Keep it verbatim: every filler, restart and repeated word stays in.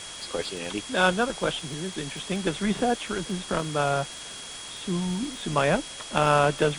Next question, Andy. Now, another question here is interesting. Does research, this is from uh, Su Sumaya, uh, does